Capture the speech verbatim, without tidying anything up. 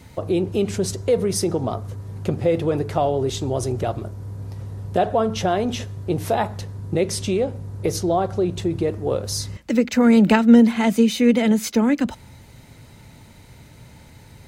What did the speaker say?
in interest every single month compared to when the Coalition was in government. That won't change. In fact, next year, it's likely to get worse. The Victorian government has issued an historic apology